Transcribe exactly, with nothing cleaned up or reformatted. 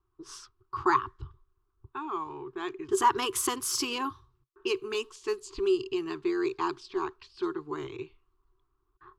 crap. Oh, that is... Does that make sense to you? It makes sense to me in a very abstract sort of way.